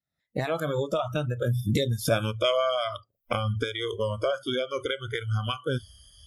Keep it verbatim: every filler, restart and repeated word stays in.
es algo que me gusta bastante, pues, ¿entiendes? O sea, no estaba anterior, cuando estaba estudiando, créeme que jamás pensé